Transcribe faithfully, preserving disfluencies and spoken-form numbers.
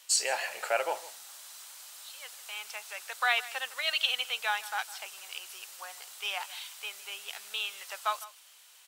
So yeah, incredible. She is fantastic. The Braves couldn't really get anything going. Sparks taking it easy win there. Then the men, the Volts